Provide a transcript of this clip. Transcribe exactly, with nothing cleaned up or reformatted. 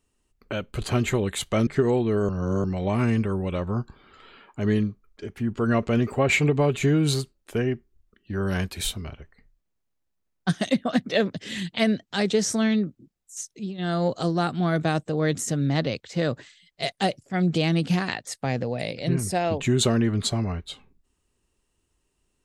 at potential expense killed or, or maligned or whatever. I mean, if you bring up any question about Jews, they you're anti-Semitic. And I just learned, you know, a lot more about the word Semitic too, uh, from Danny Katz, by the way. And yeah, so the Jews aren't even Semites.